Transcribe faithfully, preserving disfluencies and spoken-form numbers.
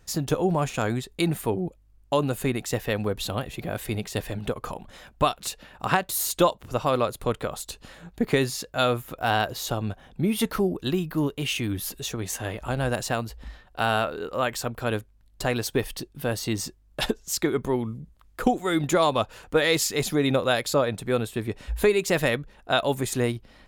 Listen to all my shows in full on the Phoenix F M website if you go to phoenix f m dot com. But I had to stop the Highlights podcast because of uh, some musical legal issues, shall we say. I know that sounds uh, like some kind of Taylor Swift versus Scooter Braun courtroom drama, but it's it's really not that exciting, to be honest with you. Phoenix F M, uh, obviously,